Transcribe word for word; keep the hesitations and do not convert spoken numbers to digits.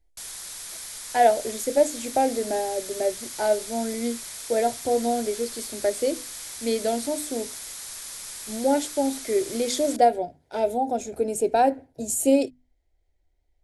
Alors, je sais pas si tu parles de ma, de ma vie avant lui ou alors pendant les choses qui se sont passées, mais dans le sens où moi je pense que les choses d'avant, avant quand je le connaissais pas, il sait